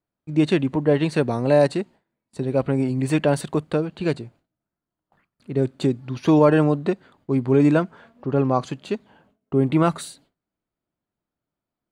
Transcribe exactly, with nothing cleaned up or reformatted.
দিয়েছে report writing, সেটা বাংলায় আছে, সেটাকে আপনাকে ইংলিশে ট্রান্সলেট করতে হবে, ঠিক আছে। এটা হচ্ছে দুশো ওয়ার্ডের মধ্যে, ওই বলে দিলাম। টোটাল মার্কস হচ্ছে টোয়েন্টি মার্কস।